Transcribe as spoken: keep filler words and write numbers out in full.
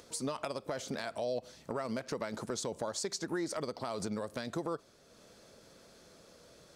It's not out of the question at all around Metro Vancouver so far. Six degrees out of the clouds in North Vancouver.